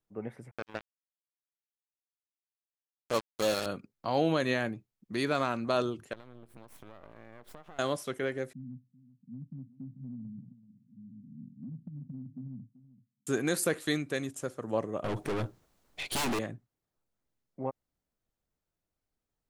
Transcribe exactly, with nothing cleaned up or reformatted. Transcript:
ونفسي اسافر لها. آه، عموما يعني بعيدا عن بقى الكلام اللي في مصر، لا يعني بصراحة يا مصر كده كده في- نفسك فين تاني تسافر بره او كده؟ احكي لي يعني. و-